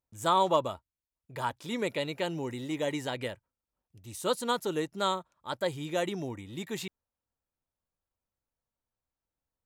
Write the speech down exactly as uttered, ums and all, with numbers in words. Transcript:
जावं बाबा, घातली मॅकॅनिकान मोडिल्ली गाडी जाग्यार. दिसचना चलयतना आतां ही गाडी मोडिल्ली कशी.